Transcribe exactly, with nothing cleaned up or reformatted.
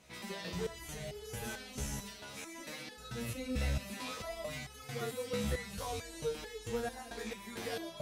What happened if you got